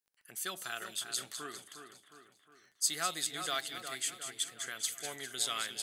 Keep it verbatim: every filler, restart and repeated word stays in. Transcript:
and fill patterns is improved. See how these new documentation tools can transform your designs